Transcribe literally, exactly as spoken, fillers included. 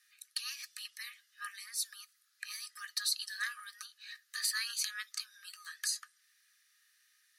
Kenneth Piper, Marlene Smith, Eddie Cuartos y Donald Rodney, basada inicialmente en Midlands.